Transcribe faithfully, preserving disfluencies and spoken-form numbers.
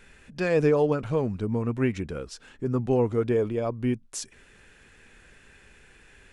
Day they all went home to Mona Brigida's in the Borgo degli Albizzi.